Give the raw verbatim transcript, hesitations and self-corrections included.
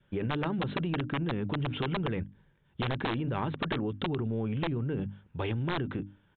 என்னெல்லாம் வசதி இருக்குன்னு கொஞ்சம் சொல்லுங்களேன். எனக்கு இந்த ஹாஸ்பிட்டல் ஒத்து வருமோ இல்லையோன்னு பயமா இருக்கு.